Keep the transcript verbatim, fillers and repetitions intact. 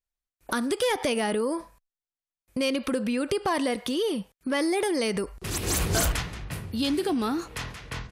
అందుకే అత్తయ్య గారు నేనిప్పుడు బ్యూటీ పార్లర్కి వెళ్ళడం లేదు. ఎందుకమ్మా?